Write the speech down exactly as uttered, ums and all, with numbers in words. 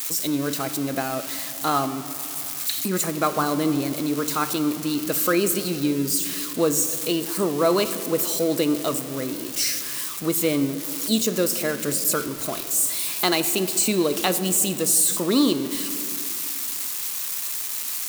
and you were talking about um, you were talking about Wild Indian, and you were talking the the phrase that you used was a heroic withholding of rage within each of those characters at certain points. And I think too, like as we see the screen